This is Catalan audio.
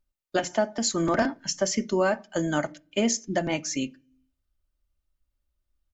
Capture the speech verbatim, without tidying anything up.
L'estat de Sonora està situat al nord-est de Mèxic.